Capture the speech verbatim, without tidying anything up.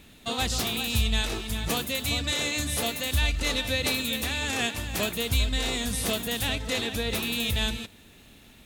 وشينا خدني من صدلك دلبرينا خدني من صدلك دلبرينا